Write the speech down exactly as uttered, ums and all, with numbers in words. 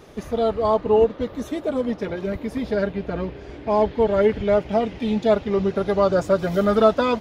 इस तरह आप रोड पे किसी तरह भी चले जाएं, किसी शहर की तरफ, आपको राइट लेफ्ट हर तीन चार किलोमीटर के बाद ऐसा जंगल नज़र आता है।